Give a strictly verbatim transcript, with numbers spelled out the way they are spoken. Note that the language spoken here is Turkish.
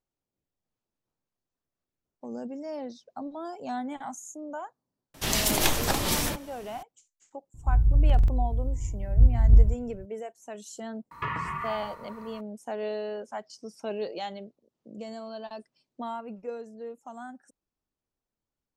Olabilir ama yani aslında eee, göre çok farklı bir yapım olduğunu düşünüyorum. Yani dediğin gibi biz hep sarışın, işte ne bileyim sarı saçlı, sarı yani genel olarak mavi gözlü falan